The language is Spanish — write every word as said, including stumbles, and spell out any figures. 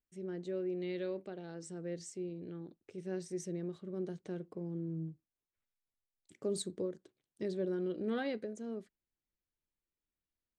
encima yo dinero para saber si no, quizás sí sería mejor contactar con, con support. Es verdad, no, no lo había pensado.